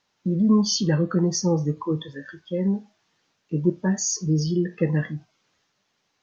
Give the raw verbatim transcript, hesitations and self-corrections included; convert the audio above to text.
Il initie la reconnaissance des côtes africaines et dépasse les îles Canaries.